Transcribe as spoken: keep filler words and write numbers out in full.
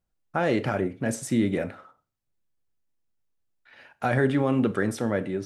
Hi, Toddy. Nice to see you again. I heard you wanted to brainstorm ideas